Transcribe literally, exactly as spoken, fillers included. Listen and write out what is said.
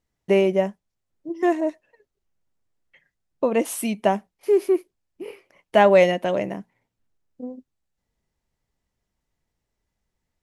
de ella. Pobrecita. Está buena, está buena.